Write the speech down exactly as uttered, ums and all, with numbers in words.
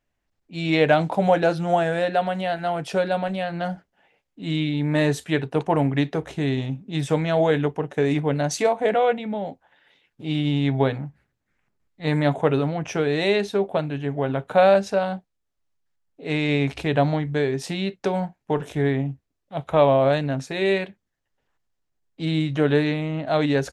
y eran como las nueve de la mañana, ocho de la mañana, y me despierto por un grito que hizo mi abuelo porque dijo, nació Jerónimo. Y bueno, eh, me acuerdo mucho de eso cuando llegó a la casa, eh, que era muy bebecito porque acababa de nacer y yo le había